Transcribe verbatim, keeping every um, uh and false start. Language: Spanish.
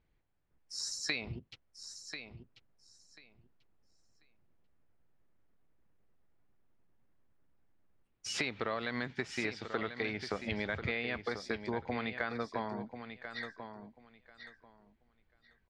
Sí, sí, sí, sí. Sí, probablemente sí, Sí, eso fue lo que probablemente hizo. sí, Y eso mira fue lo que que ella pues hizo. se Y estuvo mira que ella pues comunicando se estuvo con, comunicando con...